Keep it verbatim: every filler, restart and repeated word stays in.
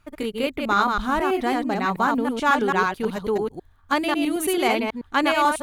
ક્રિકેટમાં ભારે રન બનાવવાનું ચાલુ રાખ્યું હતું અને ન્યૂઝીલેન્ડ અને